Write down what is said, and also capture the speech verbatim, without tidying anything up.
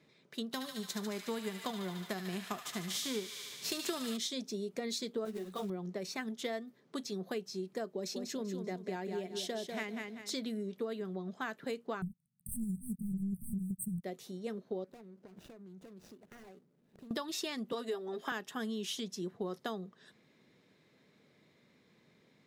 屏东已成为多元共融的美好城市，新住民市集更是多元共融的象征，不仅汇集各国新住民的表演、社摊，致力于多元文化推广的体验活动，广受民众喜爱。屏东县多元文化创意市集活动